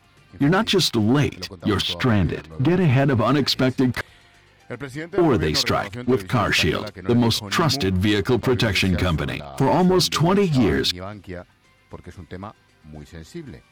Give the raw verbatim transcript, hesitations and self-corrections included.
You're not just late, you're stranded. Get ahead of unexpected or they strike with CarShield, the most trusted vehicle protection company. For almost twenty years,